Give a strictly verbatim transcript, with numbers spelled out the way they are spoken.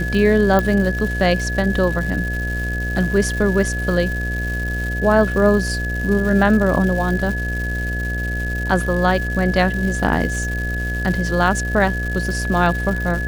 dear loving little face bent over him, and whisper wistfully, "Wild Rose will remember Onawandah," as the light went out of his eyes, and his last breath was a smile for her.